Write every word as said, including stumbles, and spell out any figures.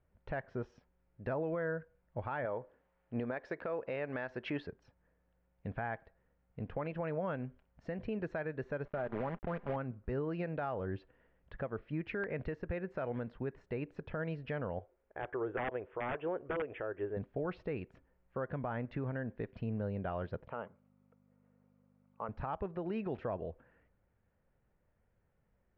Texas, Delaware, Ohio, New Mexico, and Massachusetts. In fact, in twenty twenty-one, Centene decided to set aside one point one billion dollars to cover future anticipated settlements with states' attorneys general after resolving fraudulent billing charges in four states for a combined two hundred fifteen million dollars at the time. On top of the legal trouble,